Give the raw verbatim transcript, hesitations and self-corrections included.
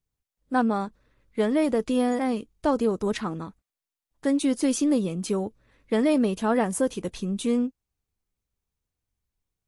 那么，人类的 D N A 到底有多长呢？根据最新的研究，人类每条染色体的平均